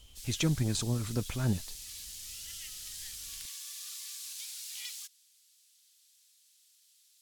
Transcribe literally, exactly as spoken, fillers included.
He's jumping us all over the planet.